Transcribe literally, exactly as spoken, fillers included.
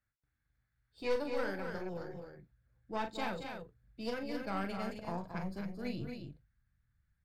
Hear the word of the Lord. Watch out, be on your guard against all kinds of greed.